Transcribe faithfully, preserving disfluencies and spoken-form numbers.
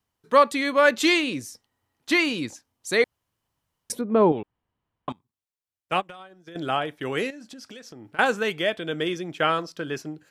Brought to you by cheese. Cheese. Say with mole. Sometimes in life, your ears just glisten as they get an amazing chance to listen